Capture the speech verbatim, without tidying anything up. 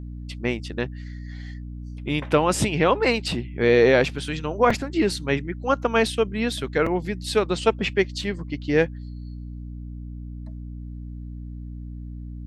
recentemente, né? Então, assim, realmente, é, as pessoas não gostam disso, mas me conta mais sobre isso. Eu quero ouvir do seu, da sua perspectiva o que que é.